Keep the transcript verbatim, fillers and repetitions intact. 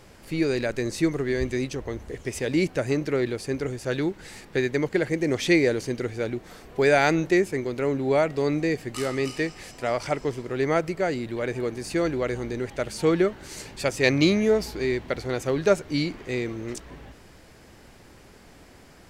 de la atención propiamente dicho con especialistas dentro de los centros de salud, pretendemos que la gente no llegue a los centros de salud, pueda antes encontrar un lugar donde efectivamente trabajar con su problemática y lugares de contención, lugares donde no estar solo, ya sean niños, eh, personas adultas y eh,